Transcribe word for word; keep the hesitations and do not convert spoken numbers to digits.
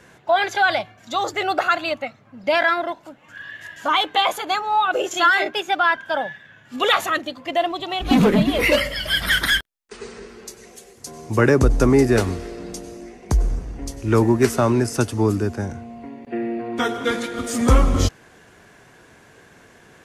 कौन से वाले? जो उस दिन उधार लिए थे। दे रहा हूँ, रुक भाई, पैसे दे। वो अभी शांति से बात करो। बुला शांति को। किधर है? मुझे मेरे पैसे चाहिए। बड़े बदतमीज है हम, लोगों के सामने सच बोल देते हैं।